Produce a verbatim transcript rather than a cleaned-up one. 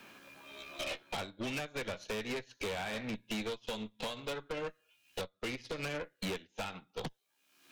Algunas de las series que ha emitido son Thunderbird, The Prisoner y El Santo.